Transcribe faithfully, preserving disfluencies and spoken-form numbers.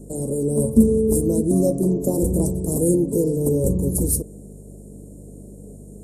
reloj y me ayuda a pintar transparente el dolor con sus